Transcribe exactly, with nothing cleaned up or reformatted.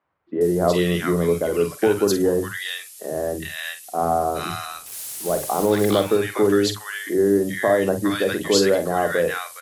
See, Eddie, however you want to look at it, but it's four quarter game. And, um, like, I'm only in my first quarter. You're in probably like your second quarter right now, but